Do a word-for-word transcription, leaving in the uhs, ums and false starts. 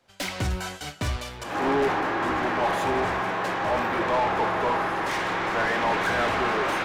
Tout le morceau en dedans, top top, faire une entrée un peu